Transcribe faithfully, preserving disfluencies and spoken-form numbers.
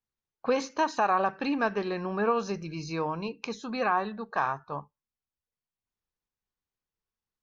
Questa sarà la prima delle numerose divisioni che subirà il ducato.